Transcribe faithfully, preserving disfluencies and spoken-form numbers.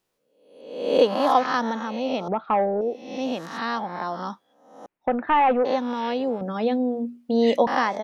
สิ่งที่เขาทำมันทำให้เห็นว่าเขาไม่เห็นค่าของเราเนาะคนไข้อายุยังน้อยอยู่เนาะยังมีโอกาส